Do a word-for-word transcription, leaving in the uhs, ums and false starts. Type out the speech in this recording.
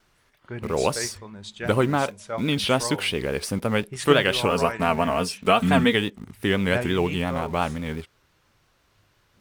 rossz, de hogy már nincs rá szükséged, és szerintem egy főleg egy sorozatnál van az, de akár mm. még egy filmnél, trilógiánál, bárminél is.